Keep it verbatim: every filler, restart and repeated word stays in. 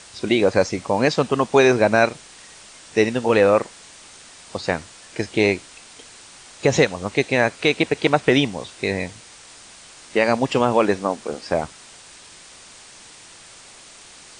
su liga. O sea, si con eso tú no puedes ganar teniendo un goleador, o sea, ¿qué, qué, qué hacemos, no? ¿Qué, qué, qué, qué, qué más pedimos? Que, que haga mucho más goles, no, pues, o sea...